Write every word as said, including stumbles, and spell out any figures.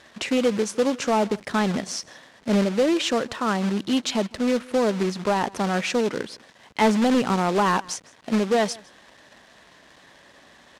treated this little tribe with kindness, and in a very short time we each had three or four of these brats on our shoulders, as many on our laps, and the rest